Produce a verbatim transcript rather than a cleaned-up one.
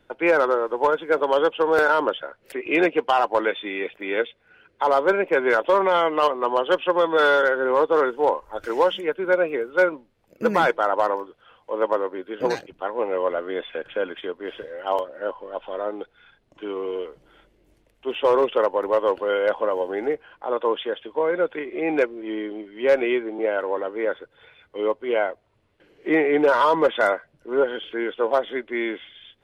Τι έλαβε, να το πω έτσι και να το μαζέψουμε άμεσα. Είναι και πάρα πολλές οι εστίες, αλλά δεν είναι και δυνατόν να, να, να μαζέψουμε με γρηγορότερο ρυθμό. Ακριβώς γιατί δεν, έχει, δεν, ναι. δεν πάει παραπάνω ο δεπατοποιητής. Ναι. Όμως υπάρχουν εργολαβίες σε εξέλιξη, οι οποίες αφορούν του, τους ορούς των απορριμμάτων που έχουν απομείνει, αλλά το ουσιαστικό είναι ότι είναι, βγαίνει ήδη μια εργολαβία η οποία είναι άμεσα στο φάση της